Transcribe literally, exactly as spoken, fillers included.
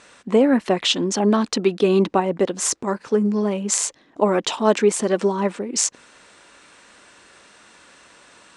Their affections are not to be gained by a bit of sparkling lace or a tawdry set of liveries.